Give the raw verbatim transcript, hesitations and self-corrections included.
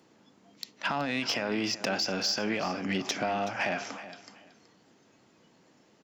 How many calories does a serving of Fritada have?